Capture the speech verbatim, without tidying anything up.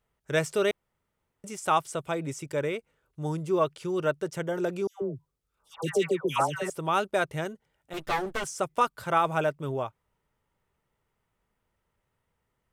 Restaurant जी साफ़-सफ़ाई ॾिसी करे मुंहिंजूं अखियूं रत छॾण लॻियूं। उते जेके बासण इस्तेमाल पिया थियनि ऐं काउंटर सफ़ा ख़राब हालत में हुआ।